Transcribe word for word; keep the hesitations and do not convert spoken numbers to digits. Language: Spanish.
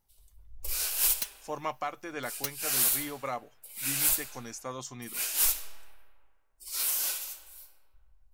Forma parte de la cuenca del río Bravo, límite con Estados Unidos.